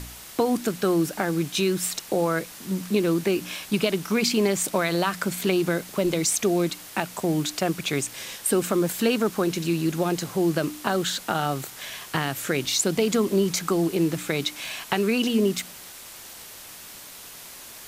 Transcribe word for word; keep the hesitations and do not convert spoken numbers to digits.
both of those are reduced, or, you know, they, you get a grittiness or a lack of flavour when they're stored at cold temperatures. So from a flavour point of view, you'd want to hold them out of uh, fridge. So they don't need to go in the fridge. And really you need to